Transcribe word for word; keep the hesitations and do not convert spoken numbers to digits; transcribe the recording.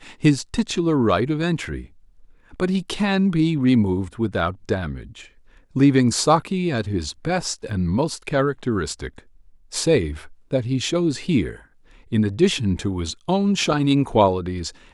his titular right of entry, but he can be removed without damage, leaving Saki at his best and most characteristic, save that he shows here, in addition to his own shining qualities,